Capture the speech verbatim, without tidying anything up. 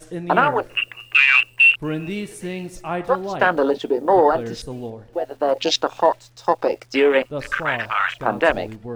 in the earth. For in these things I delight. Understand a little bit more and to the Lord. Whether they're just a hot topic during the pandemic.